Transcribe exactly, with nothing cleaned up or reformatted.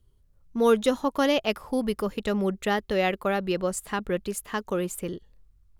মৌৰ্যসকলে এক সুবিকশিত মুদ্ৰা তৈয়াৰ কৰা ব্যৱস্থা প্ৰতিষ্ঠা কৰিছিল।